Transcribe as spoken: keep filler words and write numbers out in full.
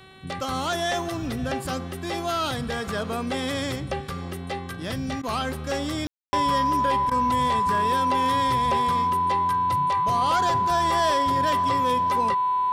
தாயே உந்தன் சக்தி வாய்ந்த ஜபமே என் வாழ்க்கையில் என்றைக்குமே ஜெயமே பாரத்தையே இறக்கி வைக்கும்